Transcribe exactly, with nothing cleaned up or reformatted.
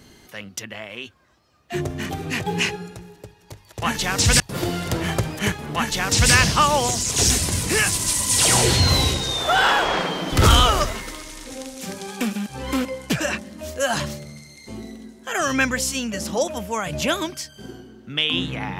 thing today. Watch out for that. Watch out for that hole. I don't remember seeing this hole before I jumped. Me, yeah.